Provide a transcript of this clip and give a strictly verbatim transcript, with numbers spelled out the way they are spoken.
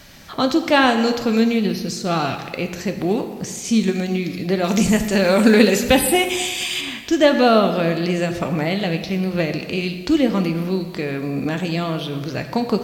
En tout cas, notre menu de ce soir est très beau, si le menu de l'ordinateur le laisse passer. Tout d'abord, les informels avec les nouvelles et tous les rendez-vous que Marie-Ange vous a concoctés.